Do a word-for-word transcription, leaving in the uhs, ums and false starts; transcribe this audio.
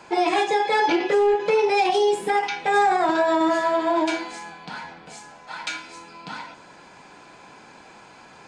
जो कभी टूट नहीं सकता।